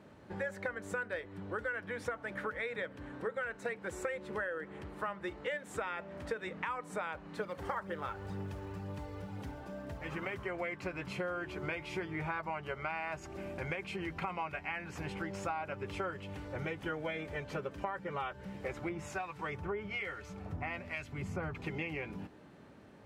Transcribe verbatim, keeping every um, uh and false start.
This coming Sunday, we're going to do something creative. We're going to take the sanctuary from the inside to the outside to the parking lot. As you make your way to the church, make sure you have on your mask and make sure you come on the Anderson Street side of the church and make your way into the parking lot as we celebrate three years and as we serve communion.